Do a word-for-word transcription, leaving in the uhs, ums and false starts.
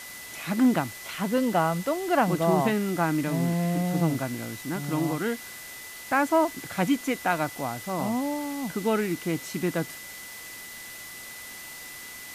작은 감, 작은 감, 동그란 뭐 거, 조생감이라고 네. 조성감이라고 그러시나 어. 그런 거를 따서 가지째 따 갖고 와서 어. 그거를 이렇게 집에다